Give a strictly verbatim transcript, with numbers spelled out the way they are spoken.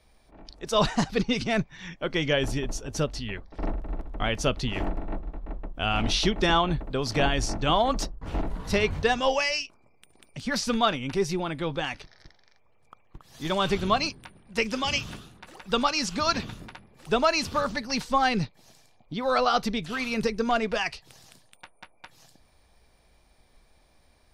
It's all happening again. Okay, guys, it's it's up to you. All right, it's up to you. Um, shoot down those guys. Don't take them away. Here's some money in case you want to go back. You don't want to take the money? Take the money. The money's good. The money's perfectly fine. You are allowed to be greedy and take the money back.